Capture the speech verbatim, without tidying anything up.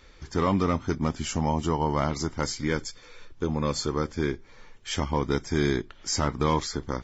احترام دارم خدمت شما حاج آقا و عرض تسلیت به مناسبت شهادت سردار سپه.